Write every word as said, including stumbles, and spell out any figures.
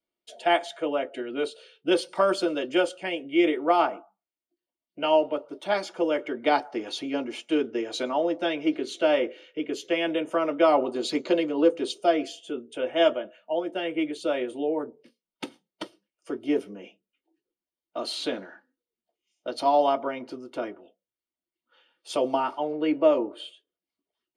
tax collector, this, this person that just can't get it right. No, but the tax collector got this. He understood this. And the only thing he could stay, he could stand in front of God with this. He couldn't even lift his face to, to heaven. Only thing he could say is, Lord, forgive me, a sinner. That's all I bring to the table. So my only boast